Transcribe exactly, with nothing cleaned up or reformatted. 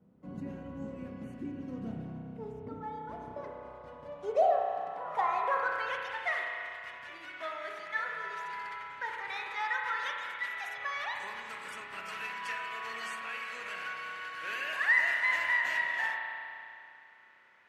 チェアのボールやスピンのだ。かしこまりました。いでよ、火炎ロボット焼き豚。日本を火の海にし、パトレンジャーロボを焼き尽くしてしまえ。今度こそパトレンジャーロボの最後だ。